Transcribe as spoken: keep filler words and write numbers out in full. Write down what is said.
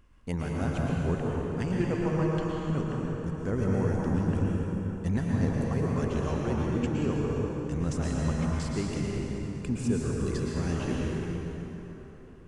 In my last report, I ended up on my top note with Barrymore at the window, and now I have quite a budget already which will, unless I am much mistaken, considerably surprise you.